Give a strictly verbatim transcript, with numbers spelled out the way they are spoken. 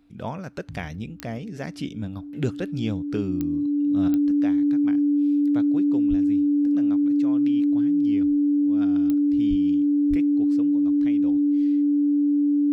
Đó là tất cả những cái giá trị mà Ngọc được rất nhiều từ uh, tất cả các bạn. Và cuối cùng là gì? Tức là Ngọc đã cho đi quá nhiều uh, thì cái cuộc sống của Ngọc thay đổi.